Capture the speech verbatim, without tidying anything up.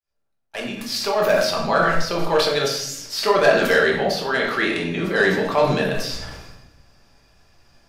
I need to store that somewhere, so of course I'm going to store that in a variable, so we're going to create a new variable called minutes.